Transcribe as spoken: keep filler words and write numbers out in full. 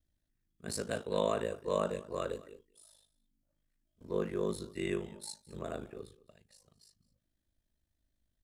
Mas a da glória, glória, glória a Deus. Glorioso Deus e maravilhoso Pai que está no céu.